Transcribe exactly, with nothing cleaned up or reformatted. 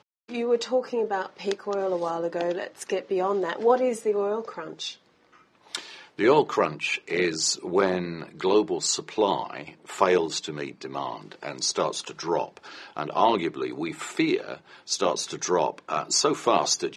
You were talking about peak oil a while ago. Let's get beyond that. What is the oil crunch? The oil crunch is when global supply fails to meet demand and starts to drop, and arguably we fear starts to drop uh, so fast that